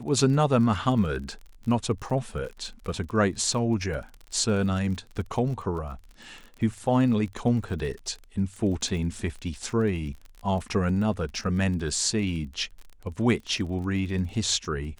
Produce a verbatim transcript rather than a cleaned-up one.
was another Muhammad, not a prophet, but a great soldier, surnamed the Conqueror, who finally conquered it in fourteen fifty-three after another tremendous siege, of which you will read in history